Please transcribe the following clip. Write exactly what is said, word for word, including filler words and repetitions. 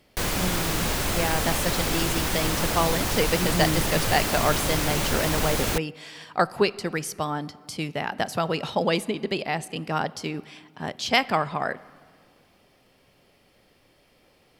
Mm, yeah, that's such an easy thing to fall into because that just goes back to our sin nature and the way that we are quick to respond to that. That's why we always need to be asking God to uh, check our heart.